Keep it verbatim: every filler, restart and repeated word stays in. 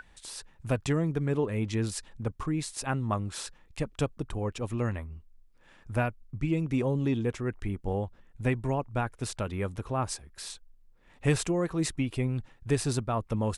that during the Middle Ages the priests and monks kept up the torch of learning, that, being the only literate people, they brought back the study of the classics. Historically speaking, this is about the most